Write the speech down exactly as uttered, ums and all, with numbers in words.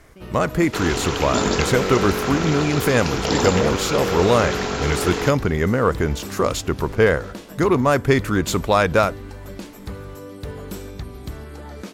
My Patriot Supply has helped over three million families become more self-reliant, and it's the company Americans trust to prepare. Go to my patriot supply dot com.